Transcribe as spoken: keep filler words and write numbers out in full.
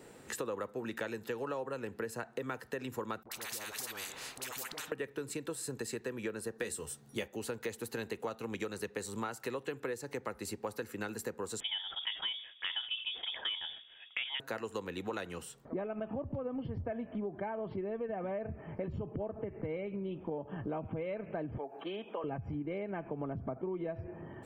de obra pública le entregó la obra a la empresa Emactel Informática, proyecto en ciento sesenta y siete millones de pesos, y acusan que esto es treinta y cuatro millones de pesos más que la otra empresa que participó hasta el final de este proceso. Carlos Lomelí Bolaños. Y a lo mejor podemos estar equivocados y debe de haber el soporte técnico, la oferta, el foquito, la sirena, como las patrullas.